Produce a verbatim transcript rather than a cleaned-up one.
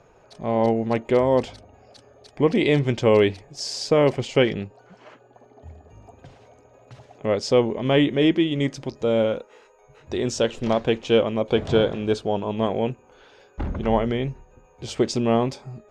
Oh my god. Bloody inventory. It's so frustrating. Alright, so may maybe you need to put the the insects from that picture on that picture and this one on that one. You know what I mean? Just switch them around.